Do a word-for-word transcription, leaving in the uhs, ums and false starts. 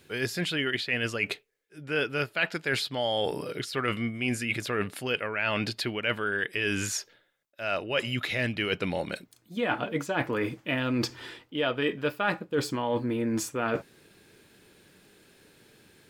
Essentially what you're saying is like the, the fact that they're small sort of means that you can sort of flit around to whatever is uh, what you can do at the moment. Yeah, exactly. And yeah, the, the fact that they're small means that